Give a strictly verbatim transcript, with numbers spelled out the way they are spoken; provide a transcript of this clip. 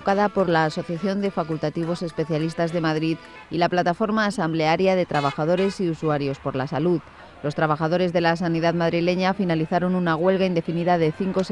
convocada por la Asociación de Facultativos Especialistas de Madrid y la Plataforma Asamblearia de Trabajadores y Usuarios por la Salud. Los trabajadores de la sanidad madrileña finalizaron una huelga indefinida de cinco